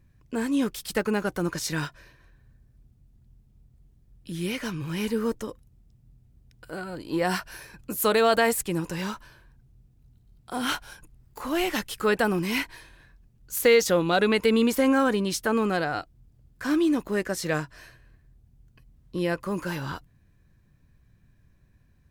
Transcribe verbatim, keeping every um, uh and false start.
何を聞きたくなかったのかしら。家が燃える音。あ、いや、それは大好きな音よ。あ、声が聞こえたのね。聖書を丸めて耳栓代わりにしたのなら神の声かしら。いや、今回は